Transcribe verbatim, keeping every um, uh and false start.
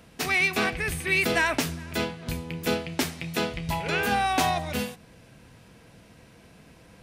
We want the sweet love.